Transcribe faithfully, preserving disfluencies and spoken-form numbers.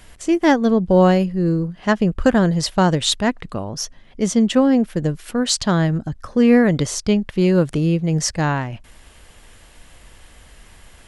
See that little boy who, having put on his father's spectacles, is enjoying for the first time a clear and distinct view of the evening sky.